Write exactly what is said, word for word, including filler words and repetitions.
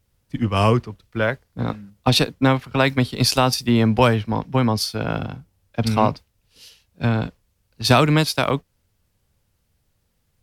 die überhaupt op de plek. Ja. Als je het nou vergelijkt met je installatie die je in Boijmans, Boijmans uh, hebt mm. gehad. Uh, zouden mensen daar ook